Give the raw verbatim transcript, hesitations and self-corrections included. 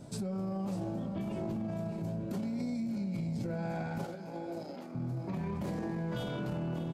So please drive.